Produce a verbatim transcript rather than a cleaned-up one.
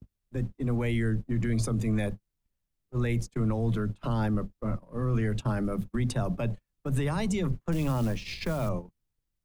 that in a way you're you're doing something that relates to an older time, or uh, earlier time of retail. But but the idea of putting on a show